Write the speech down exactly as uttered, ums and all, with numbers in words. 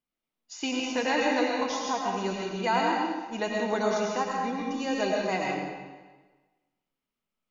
S'insereix en el costat iliotibial i la tuberositat glútia del peu.